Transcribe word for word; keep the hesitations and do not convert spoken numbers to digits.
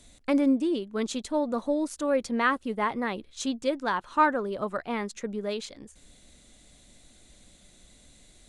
And indeed, when she told the whole story to Matthew that night, she did laugh heartily over Anne's tribulations.